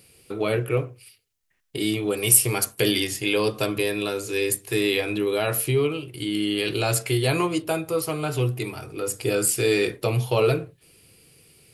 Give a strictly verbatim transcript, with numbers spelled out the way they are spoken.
Maguire, creo. Y buenísimas pelis. Y luego también las de este Andrew Garfield. Y las que ya no vi tanto son las últimas, las que hace Tom Holland.